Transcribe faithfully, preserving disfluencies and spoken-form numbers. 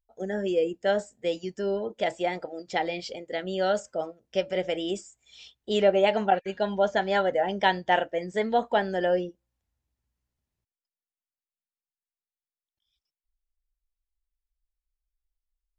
unos videitos de YouTube que hacían como un challenge entre amigos con qué preferís. Y lo quería compartir con vos, amiga, porque te va a encantar. Pensé en vos cuando lo vi.